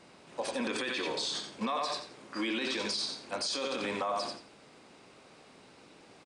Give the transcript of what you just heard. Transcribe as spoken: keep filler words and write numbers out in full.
of individuals, not religions, and certainly not